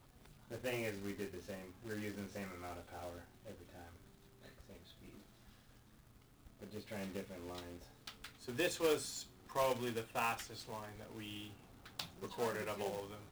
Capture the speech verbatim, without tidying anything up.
The thing is, we did the same. We were using the same amount of power every time, like same speed, but just trying different lines. So this was probably the fastest line that we recorded of all of them.